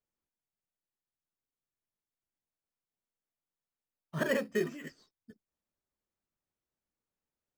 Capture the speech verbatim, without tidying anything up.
अरे तेरी।